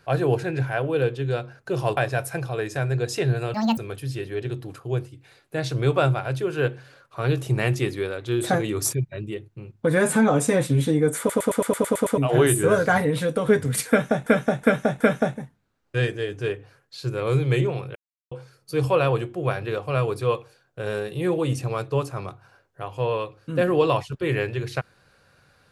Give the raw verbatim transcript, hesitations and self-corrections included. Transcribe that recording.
而且我甚至还为了这个更好的一下，参考了一下那个现实当中怎么去解决这个堵车问题，但是没有办法，就是好像是挺难解决的，这是个参游戏的难点。嗯，我觉得参考现实是一个错错错错错错错错，你啊，我看也觉得是。所有的大城市都会堵车。对对对，是的，我就没用。所以后来我就不玩这个，后来我就，呃，因为我以前玩 D O T A 嘛，然后但是嗯。我老是被人这个杀。